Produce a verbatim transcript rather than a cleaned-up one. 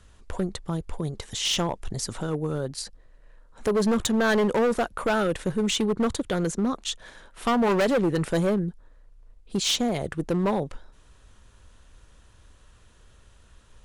point by point, the sharpness of her words. There was not a man in all that crowd for whom she would not have done as much, far more readily than for him. He shared with the mob.